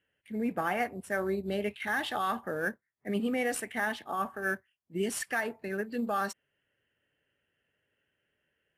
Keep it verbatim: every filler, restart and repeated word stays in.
can we buy it? And so we made a cash offer. I mean, he made us a cash offer via Skype. They lived in Boston.